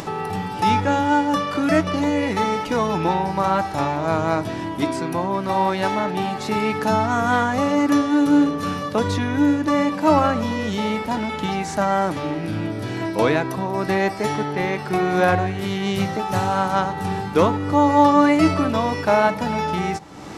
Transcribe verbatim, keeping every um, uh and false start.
日が暮れて今日もまたいつもの山道帰る。途中で可愛いたぬきさん親子でテクテク歩いてた。どこへ行くのかたぬき